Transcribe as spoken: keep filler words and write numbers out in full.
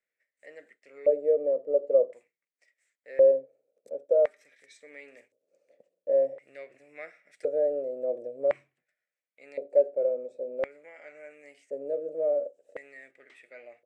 ένα πληκτρολόγιο με απλό τρόπο. Ε, αυτά που θα χρειαστούμε είναι ε, ενόπνευμα. Αυτό δεν είναι ενόπνευμα, είναι κάτι παρόμοιο στο ενόπνευμα, αλλά αν έχετε ενόπνευμα θα είναι πολύ πιο καλά.